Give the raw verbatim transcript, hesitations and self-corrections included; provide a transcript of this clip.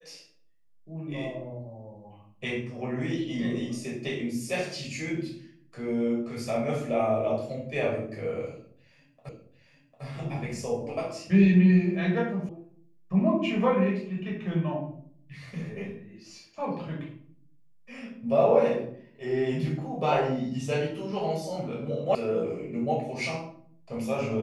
Et, Oula. et pour lui, il, il- c'était une certitude que, que sa meuf l'a, l'a trompé avec, euh, avec son pote. Mais, mais un gars comme ça, comment tu vas lui expliquer que non? C'est c'est ça le truc. Bah ouais. Et du coup, bah, ils, ils habitent toujours ensemble. Moi, moi, euh, le mois prochain, comme ça, je,